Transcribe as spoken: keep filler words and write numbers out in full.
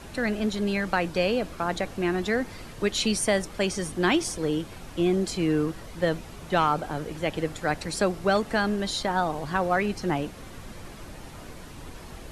An engineer by day, a project manager, which she says places nicely into the job of executive director. So welcome, Michelle. How are you tonight?